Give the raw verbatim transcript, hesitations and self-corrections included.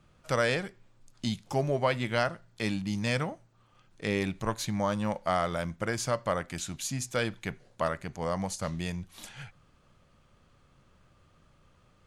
traer y cómo va a llegar el dinero el próximo año a la empresa para que subsista y que para que podamos también